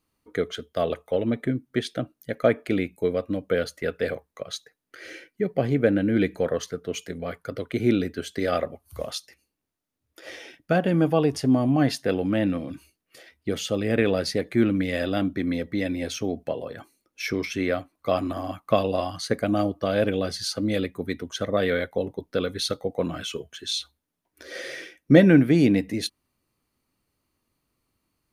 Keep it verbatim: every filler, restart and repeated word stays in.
poikkeuksetta alle kolmekymppistä ja kaikki liikkuivat nopeasti ja tehokkaasti. Jopa hivenen ylikorostetusti, vaikka toki hillitysti ja arvokkaasti. Päädyimme valitsemaan maistelumenuun, jossa oli erilaisia kylmiä ja lämpimiä pieniä suupaloja, sushia, kanaa, kalaa sekä nautaa erilaisissa mielikuvituksen rajoja kolkuttelevissa kokonaisuuksissa. Menyn viinit istuivat